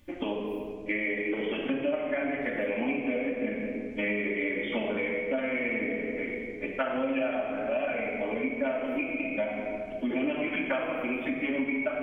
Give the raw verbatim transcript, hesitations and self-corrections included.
que los centros de alcaldes que tenemos interés eh, sobre esta, eh, esta huella, ¿verdad?, económica turística, fuimos notificados que no se hicieron vistas